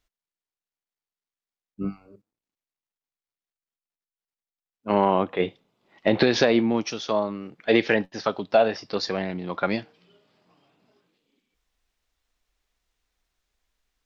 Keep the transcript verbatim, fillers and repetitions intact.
Mm. Oh, ok. Entonces hay muchos son, hay diferentes facultades y todos se van en el mismo camión.